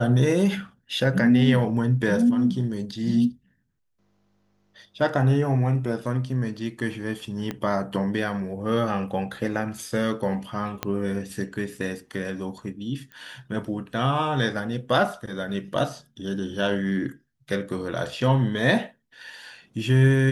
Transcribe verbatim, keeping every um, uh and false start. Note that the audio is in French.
année, chaque année, il y a au moins une personne qui me dit, chaque année, il y a au moins une personne qui me dit que je vais finir par tomber amoureux, rencontrer l'âme sœur, comprendre euh, ce que c'est, ce que les autres vivent. Mais pourtant, les années passent, les années passent. J'ai déjà eu quelques relations, mais je